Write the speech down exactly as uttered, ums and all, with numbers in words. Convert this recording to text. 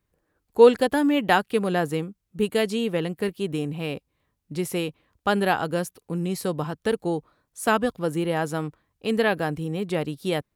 کولکتہ میں ڈاک کے ملازم بھیکاجی ویلنکر کی دین ہے جسے پندرہ اگست انیس سو بہتر کو سابق وزیر اعظم اندرا گاندھی نے جاری کیا ۔